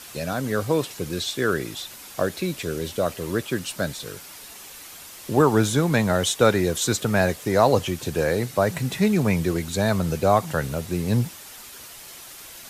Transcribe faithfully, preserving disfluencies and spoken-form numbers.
and I'm your host for this series. Our teacher is Doctor Richard Spencer. We're resuming our study of systematic theology today by continuing to examine the doctrine of the in